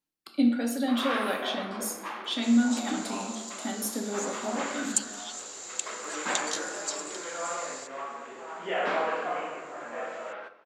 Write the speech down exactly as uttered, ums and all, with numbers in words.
In presidential elections, Chemung County tends to vote Republican. Yeah.